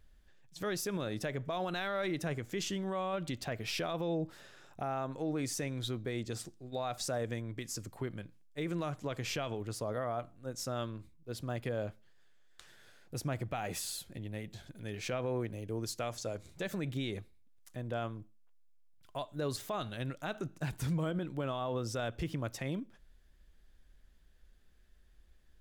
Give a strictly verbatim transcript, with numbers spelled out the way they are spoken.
It's very similar. You take a bow and arrow, you take a fishing rod, you take a shovel. Um, all these things would be just life-saving bits of equipment. Even like like a shovel, just like, all right, let's um let's make a let's make a base, and you need you need a shovel, you need all this stuff. So definitely gear, and um, oh, that was fun. And at the at the moment when I was uh, picking my team,